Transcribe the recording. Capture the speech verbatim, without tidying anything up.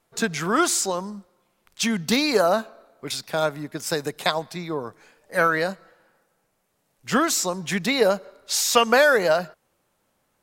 to Jerusalem, Judea, which is kind of, you could say, the county or area, Jerusalem, Judea, Samaria,